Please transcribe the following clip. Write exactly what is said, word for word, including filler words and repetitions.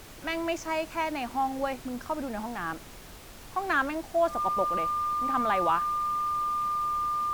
แม่งไม่ใช่แค่ในห้องเว้ยมึงเข้าไปดูในห้องน้ำห้องน้ำแม่งโคตรสกปรกเลยมึงทำอะไรวะ